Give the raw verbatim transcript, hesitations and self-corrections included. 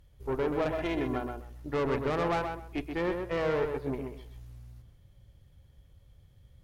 por Edward Heinemann, Robert Donovan y Ted R. Smith.